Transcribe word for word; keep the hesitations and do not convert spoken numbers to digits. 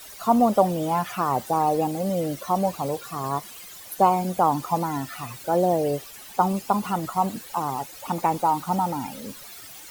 ข้อมูลตรงนี้ค่ะจะยังไม่มีข้อมูลของลูกค้าแจ้งจองเข้ามาค่ะก็เลยต้องต้องทำข้อเอ่อทำการจองเข้ามาใหม่